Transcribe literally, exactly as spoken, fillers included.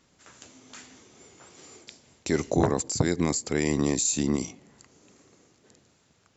киркоров цвет настроения синий